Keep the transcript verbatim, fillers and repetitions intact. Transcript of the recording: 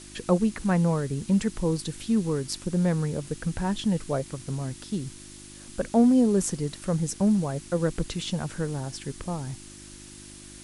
A weak minority interposed a few words for the memory of the compassionate wife of the Marquis, but only elicited from his own wife a repetition of her last reply.